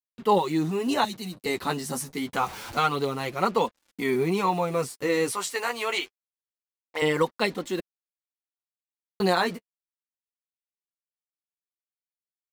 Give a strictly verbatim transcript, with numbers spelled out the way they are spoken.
というふうに相手に、えー、感じさせていたのではないかなというふうに思います。えー、そして何より、えー、ろっかい途中で、ね、相手